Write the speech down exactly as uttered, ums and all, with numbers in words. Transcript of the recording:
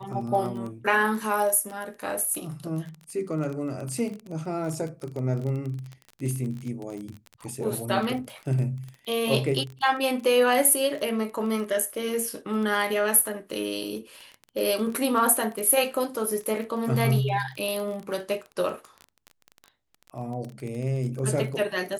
como con Ah, franjas, marcas, sí. ajá, sí, con alguna, sí, ajá, exacto, con algún distintivo ahí que se vea bonito. Justamente. Ok, Eh, y también te iba a decir, eh, me comentas que es un área bastante, eh, un clima bastante seco, entonces te ajá, recomendaría eh, un protector, ah, ok, o sea, protector co- de alta